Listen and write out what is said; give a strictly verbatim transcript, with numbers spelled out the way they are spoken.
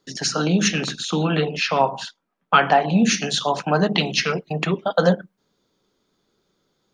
The solutions sold in shops are dilutions of mother tincture into other